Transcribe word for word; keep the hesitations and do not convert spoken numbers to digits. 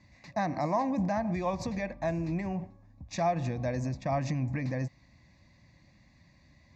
And along with that, we also get a new charger, that is a charging brick, that is